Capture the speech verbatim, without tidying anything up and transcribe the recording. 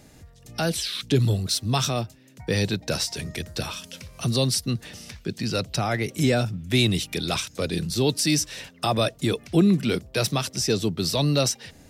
Als Stimmungsmacher, wer hätte das denn gedacht? Ansonsten wird dieser Tage eher wenig gelacht bei den Sozis, aber ihr Unglück, das macht es ja so besonders,